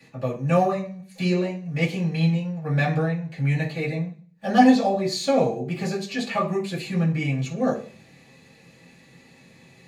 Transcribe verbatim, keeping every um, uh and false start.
about knowing, feeling, making meaning, remembering, communicating. And that is always so because it's just how groups of human beings work.